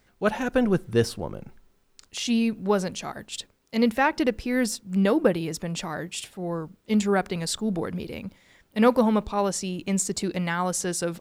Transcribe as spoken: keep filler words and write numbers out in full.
What happened with this woman? She wasn't charged. And in fact, it appears nobody has been charged for interrupting a school board meeting. An Oklahoma policy institute analysis of